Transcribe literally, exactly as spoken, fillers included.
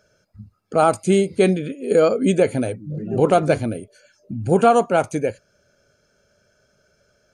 প্রার্থী ই দেখে নাই, ভোটার দেখে নাই, ভোটারও প্রার্থী দেখে।